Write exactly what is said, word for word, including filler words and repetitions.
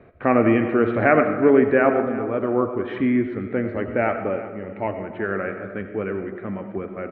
kind of the interest. I haven't really dabbled into leather work with sheaths and things like that, but you know, talking with Jared, I, I think whatever we come up with, I'd